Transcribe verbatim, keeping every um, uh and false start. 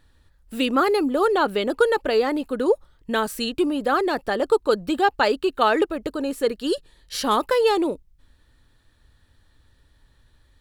విమానంలో నా వెనకున్న ప్రయాణీకుడు నా సీటు మీద నా తలకు కొద్దిగా పైకి కాళ్ళు పెట్టుకునేసరికి షాకయ్యాను.